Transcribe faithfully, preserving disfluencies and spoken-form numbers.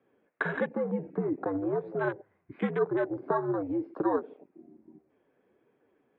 Как это не ты, конечно, седок рядом со мной есть рожь.